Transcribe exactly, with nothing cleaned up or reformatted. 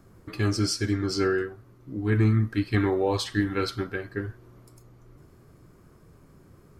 Kansas City, Missouri. Whiting became a Wall Street investment banker.